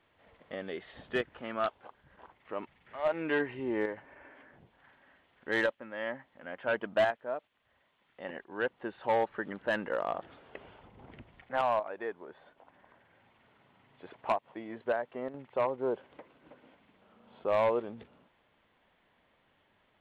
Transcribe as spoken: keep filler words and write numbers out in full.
and a stick came up from under here, right up in there, and I tried to back up, and it ripped this whole freaking fender off. Now all I did was just pop these back in. It's all good. Solid and